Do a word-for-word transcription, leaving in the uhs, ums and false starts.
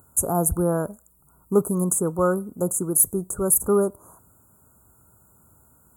as we're looking into your word, that you would speak to us through it.